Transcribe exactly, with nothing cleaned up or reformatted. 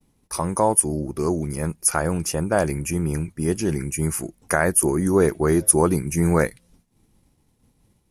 唐高祖武德五年，采用前代领军名别置领军府，改左御卫为左领军卫。